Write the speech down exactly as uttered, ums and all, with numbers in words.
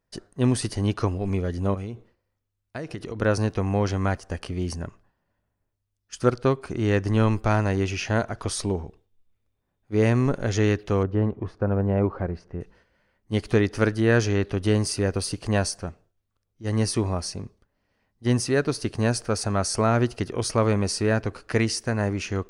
nemusíte nikomu umývať nohy, aj keď obrazne to môže mať taký význam. Štvrtok je dňom Pána Ježiša ako sluhu. Viem, že je to deň ustanovenia Eucharistie. Niektorí tvrdia, že je to deň sviatosti kňazstva. Ja nesúhlasím. Deň sviatosti kňazstva sa má sláviť, keď oslavujeme sviatok Krista, najvyššieho